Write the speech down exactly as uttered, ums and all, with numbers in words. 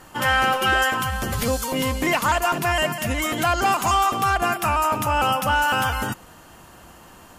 UP Bihar में खिलल हमर नामवा।